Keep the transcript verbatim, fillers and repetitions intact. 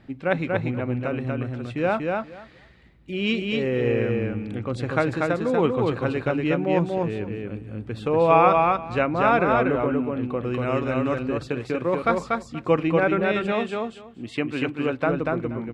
y trágicos, muy lamentables en nuestra ciudad. Y eh, el concejal César Lugo, el concejal de Cambiemos, eh, empezó a llamar, habló con, con el coordinador del norte, Sergio Rojas, y coordinaron ellos, y siempre yo estuve al tanto, porque